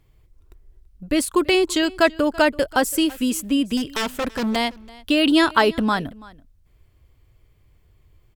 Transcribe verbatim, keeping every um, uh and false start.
बिस्कुटें च घट्टोघट्ट अस्सी फीसदी दी आफर कन्नै केह्‌ड़ियां आइटमां न ?